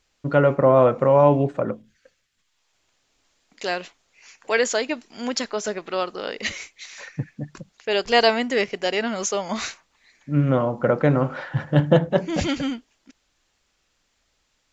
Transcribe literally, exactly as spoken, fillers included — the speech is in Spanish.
Nunca lo he probado, he probado búfalo. Claro. Por eso hay que muchas cosas que probar todavía. Pero claramente vegetarianos no somos. No, creo que no.